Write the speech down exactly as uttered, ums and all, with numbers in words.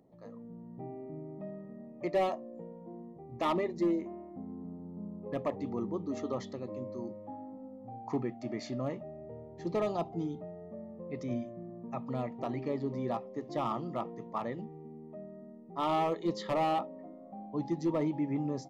এটা দামের যে ব্যাপারটি বলবো, দুইশো দশ টাকা কিন্তু খুব একটি বেশি নয়। সুতরাং আপনি এটি আপনার তালিকায় যদি রাখতে চান রাখতে পারেন। আর এছাড়া ঐতিহ্যবাহী বিভিন্ন